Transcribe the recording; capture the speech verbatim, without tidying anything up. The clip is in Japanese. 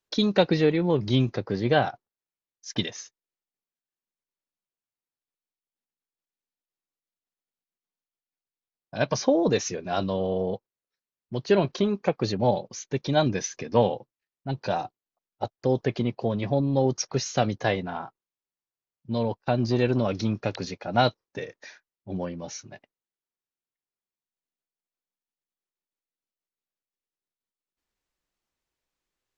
金閣寺よりも銀閣寺が好きです。やっぱそうですよね。あの、もちろん金閣寺も素敵なんですけど、なんか圧倒的にこう日本の美しさみたいなのを感じれるのは銀閣寺かなって思いますね。